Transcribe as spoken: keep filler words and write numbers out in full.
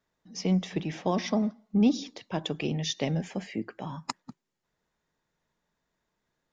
Sind für die Forschung nicht pathogene Stämme verfügbar.